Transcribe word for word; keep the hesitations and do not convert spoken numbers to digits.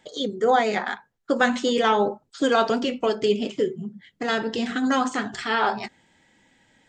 อิ่มด้วยอ่ะคือบางทีเราคือเราต้องกินโปรตีนให้ถึงเวลาไปกินข้างนอกสั่งข้าวเนี่ย